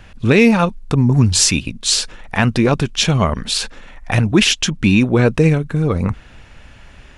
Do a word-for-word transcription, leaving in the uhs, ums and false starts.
Lay out the moon seeds and the other charms, and wish to be where they are going.